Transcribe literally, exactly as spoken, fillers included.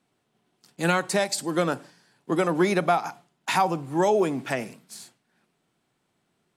In our text, we're going to we're going to read about how the growing pains